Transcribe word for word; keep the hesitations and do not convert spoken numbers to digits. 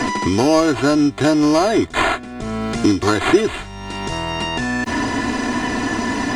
More than ten likes. Impressive.